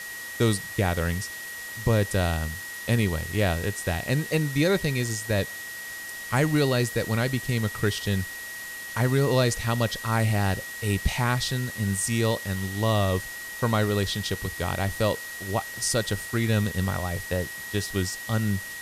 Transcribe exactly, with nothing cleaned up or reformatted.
those gatherings. But um, anyway, yeah, it's that. And and the other thing is, is that I realized that when I became a Christian, I realized how much I had a passion and zeal and love for my relationship with God. I felt what, such a freedom in my life that just was un,